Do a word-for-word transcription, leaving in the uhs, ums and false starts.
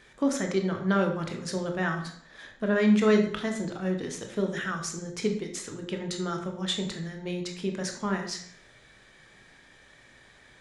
Of course I did not know what it was all about, but I enjoyed the pleasant odours that filled the house and the tidbits that were given to Martha Washington and me to keep us quiet.